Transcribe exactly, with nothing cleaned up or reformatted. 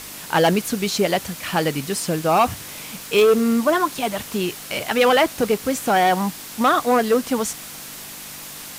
alla Mitsubishi Electric Halle di Düsseldorf. E um, volevamo chiederti, eh, abbiamo letto che questo è un, ma uno degli ultimi